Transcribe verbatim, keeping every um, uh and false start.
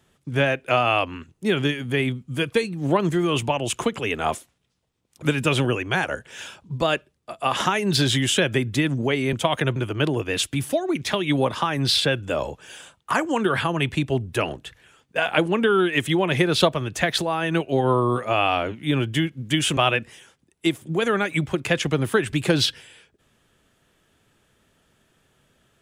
that um, you know they, they that they run through those bottles quickly enough that it doesn't really matter. But uh, Heinz, as you said, they did weigh in talking into the middle of this. Before we tell you what Heinz said, though, I wonder how many people don't. I wonder if you want to hit us up on the text line or uh, you know do do some about it. If whether or not you put ketchup in the fridge, because